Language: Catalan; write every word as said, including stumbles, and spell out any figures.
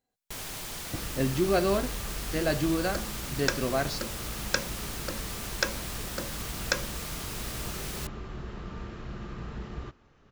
El jugador té l'ajuda de trobar-se.